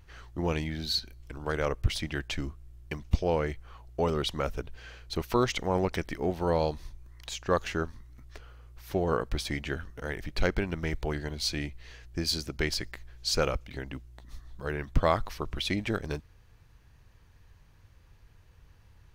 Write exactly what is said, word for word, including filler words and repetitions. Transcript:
we want to use and write out a procedure to employ Euler's method. So first I want to look at the overall structure for a procedure. Alright, if you type it into Maple, you're going to see this is the basic setup. You're going to do write in proc for procedure, and then